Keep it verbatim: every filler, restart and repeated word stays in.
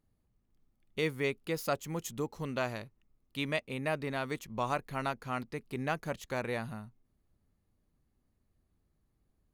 ਇਹ ਵੇਖ ਕੇ ਸੱਚਮੁੱਚ ਦੁੱਖ ਹੁੰਦਾ ਹੈ ਕਿ ਮੈਂ ਇਨ੍ਹਾਂ ਦਿਨਾਂ ਵਿੱਚ ਬਾਹਰ ਖਾਣਾ ਖਾਣ 'ਤੇ ਕਿੰਨਾ ਖ਼ਰਚ ਕਰ ਰਿਹਾ ਹਾਂ।